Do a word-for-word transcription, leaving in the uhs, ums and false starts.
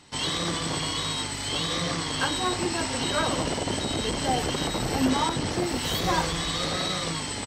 I'm talking about the girl that said, and Mom, please stop.